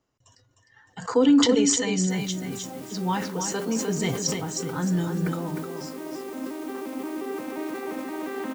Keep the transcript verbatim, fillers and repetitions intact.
According to these same legends, his wife was suddenly possessed by some unknown gods.